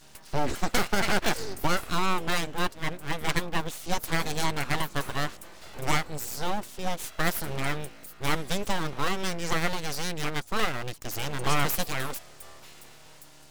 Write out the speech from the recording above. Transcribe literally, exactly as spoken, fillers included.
Ja, oh mein Gott, wir haben, wir haben glaube ich vier Tage hier in der Halle verbracht und wir hatten so viel Spaß und wir haben, wir haben Winter und Bäume in dieser Halle gesehen, die haben wir vorher noch nicht gesehen und das passiert ja oft.